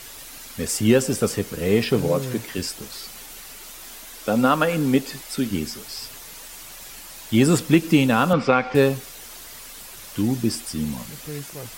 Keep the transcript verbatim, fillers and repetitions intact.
Messias ist das hebräische Wort für Christus. Dann nahm er ihn mit zu Jesus. Jesus blickte ihn an und sagte, du bist Simon,